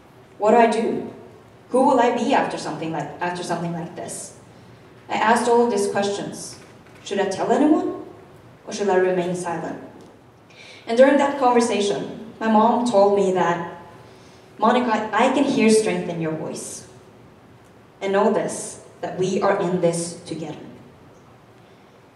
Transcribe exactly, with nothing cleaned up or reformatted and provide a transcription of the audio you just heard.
What do I do? Who will I be after something like, after something like this? I asked all of these questions. Should I tell anyone? Or should I remain silent? And during that conversation, my mom told me that, Monica, I can hear strength in your voice. And know this, that we are in this together.